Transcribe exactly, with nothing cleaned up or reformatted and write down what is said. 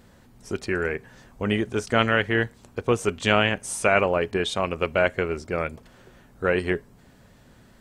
It's the tier eight. When you get this gun right here, it puts a giant satellite dish onto the back of his gun. Right here.